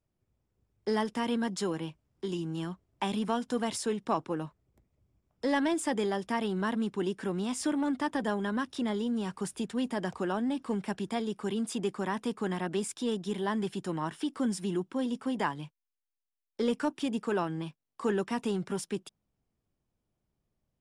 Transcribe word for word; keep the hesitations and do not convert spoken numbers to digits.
L'altare maggiore, ligneo, è rivolto verso il popolo. La mensa dell'altare in marmi policromi è sormontata da una macchina lignea costituita da colonne con capitelli corinzi decorate con arabeschi e ghirlande fitomorfi con sviluppo elicoidale. Le coppie di colonne, collocate in prospettiva,